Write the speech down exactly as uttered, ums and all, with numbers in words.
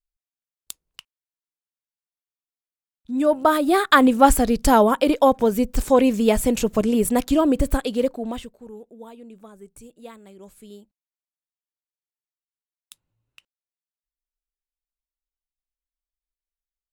Nyumba ya Anniversary Tower iri opposite borithi ya Central Police na kilomita ta igiri kuma cukuru wa University ya Nairobi.